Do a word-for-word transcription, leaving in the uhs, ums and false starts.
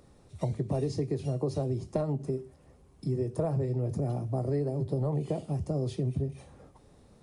aunque parece que es una cosa distante y detrás de nuestra barrera autonómica, ha estado siempre